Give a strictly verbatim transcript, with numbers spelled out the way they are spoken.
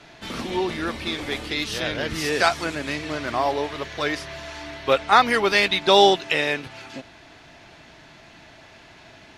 cool European vacation, yeah, in Scotland and England and all over the place. But I'm here with Andy Dold, and